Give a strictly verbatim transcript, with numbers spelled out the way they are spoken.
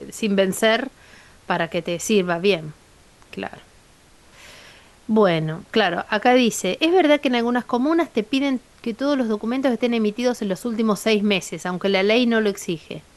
sin vencer para que te sirva bien. Claro. Bueno, claro, acá dice, es verdad que en algunas comunas te piden que todos los documentos estén emitidos en los últimos seis meses, aunque la ley no lo exige.